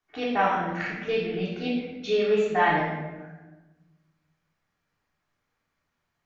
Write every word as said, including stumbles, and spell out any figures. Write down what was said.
Marqué par le triplé de l'équipe Jewis Ballan.